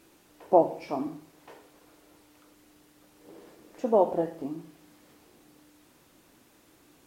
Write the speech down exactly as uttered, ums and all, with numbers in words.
Po čom? Čo bolo predtým?